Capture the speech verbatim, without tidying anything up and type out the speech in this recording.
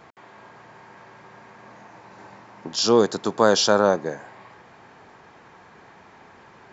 джой ты тупая шарага